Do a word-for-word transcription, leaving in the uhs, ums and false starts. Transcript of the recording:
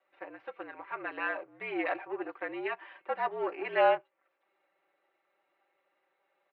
فإن السفن المحملة بالحبوب الأوكرانية تذهب إلى